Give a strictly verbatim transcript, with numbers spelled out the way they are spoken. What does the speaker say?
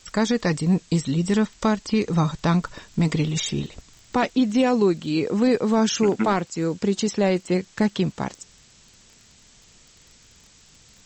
скажет один из лидеров партии Вахтанг Мегрелишвили. По идеологии вы вашу партию причисляете к каким партиям?